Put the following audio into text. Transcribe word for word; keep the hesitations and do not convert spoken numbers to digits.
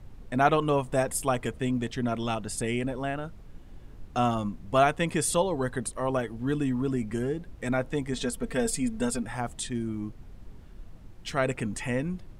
And I don't know if that's like a thing that you're not allowed to say in Atlanta. Um, but I think his solo records are like really, really good. And I think it's just because he doesn't have to try to contend